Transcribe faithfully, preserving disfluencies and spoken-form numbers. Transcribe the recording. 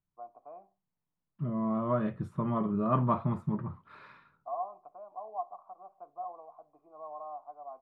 فانت فاهم. آه، رأيك السمر ده أربع خمس مرات؟ اه انت فاهم، اوعى تاخر نفسك بقى، ولو حد فينا بقى وراه حاجه بعد